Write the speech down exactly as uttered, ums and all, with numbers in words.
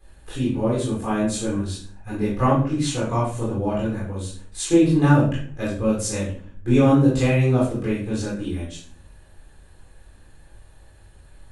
Three boys were fine swimmers, and they promptly struck off for the water that was straightened out, as Bert said, beyond the tearing of the breakers at the edge.